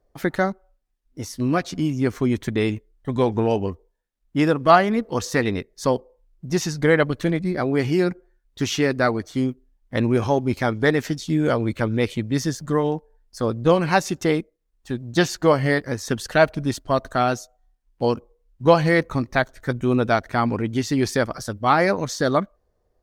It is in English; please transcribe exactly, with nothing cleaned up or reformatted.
Africa, it's much easier for you today to go global, either buying it or selling it. So this is a great opportunity, and we're here to share that with you. And we hope we can benefit you and we can make your business grow. So don't hesitate to just go ahead and subscribe to this podcast, or go ahead, contact Kaduna dot com, or register yourself as a buyer or seller.